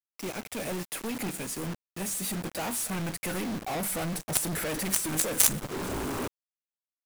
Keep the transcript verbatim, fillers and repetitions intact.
Die aktuelle Twinkle-Version lässt sich im Bedarfsfall mit geringem Aufwand aus dem Quelltext übersetzen.